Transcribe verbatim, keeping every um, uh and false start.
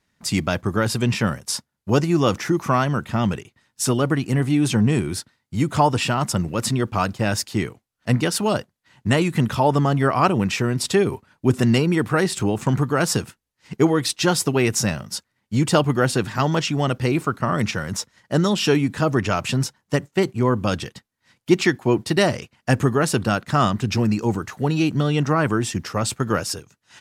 To you by Progressive Insurance. Whether you love true crime or comedy, celebrity interviews or news, you call the shots on what's in your podcast queue. And guess what? Now you can call them on your auto insurance too with the Name Your Price tool from Progressive. It works just the way it sounds. You tell Progressive how much you want to pay for car insurance, and they'll show you coverage options that fit your budget. Get your quote today at Progressive dot com to join the over twenty-eight million drivers who trust Progressive.